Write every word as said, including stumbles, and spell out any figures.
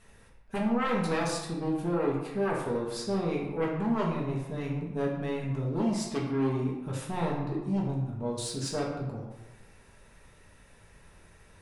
and warns us to be very careful of saying or doing anything that may in the least degree offend even the most susceptible.